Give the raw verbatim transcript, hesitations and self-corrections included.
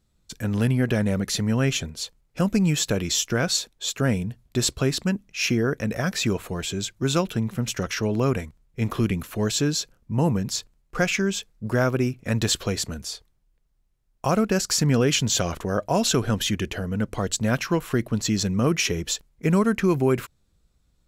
and linear dynamic simulations, helping you study stress, strain, displacement, shear, and axial forces resulting from structural loading, including forces, moments, pressures, gravity, and displacements. Autodesk simulation software also helps you determine a part's natural frequencies and mode shapes in order to avoid